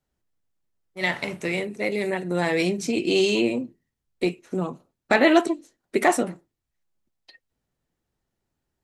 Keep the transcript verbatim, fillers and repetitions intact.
Mira, estoy entre Leonardo da Vinci y... Pic- no, ¿cuál es el otro? Picasso.